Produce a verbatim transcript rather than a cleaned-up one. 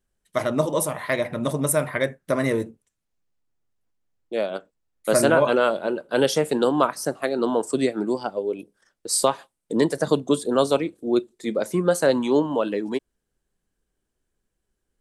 فاحنا بناخد اسرع حاجه، احنا بناخد مثلا حاجات ثمانية بت. يا بس فاللي انا هو انا انا انا شايف ان هم احسن حاجه ان هم المفروض يعملوها، او ال- الصح ان انت تاخد جزء نظري ويبقى فيه مثلا يوم ولا يومين